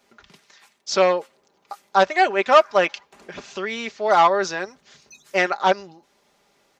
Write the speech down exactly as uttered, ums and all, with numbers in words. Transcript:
So I think I wake up like three, four hours in, and I'm